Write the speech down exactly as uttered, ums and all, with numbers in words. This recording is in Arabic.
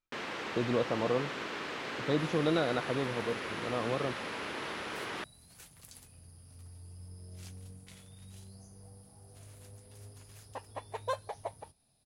ابتدي دلوقتي امرن. فهي دي شغلانه انا حاببها برضه ان انا امرن.